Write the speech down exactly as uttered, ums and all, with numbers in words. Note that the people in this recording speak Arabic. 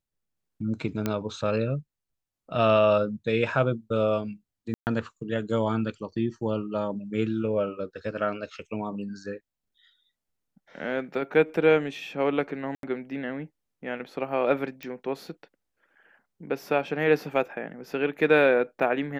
ممكن ان انا ابص عليها. آه، انت ايه حابب؟ آه، الدنيا عندك في الكليه الجو عندك لطيف ولا ممل، ولا الدكاتره عندك شكلهم عاملين ازاي؟ آه، الدكاترة مش هقولك ان هم جامدين قوي، يعني بصراحة افريج متوسط، بس عشان هي لسه فاتحة يعني. بس غير كده التعليم هنا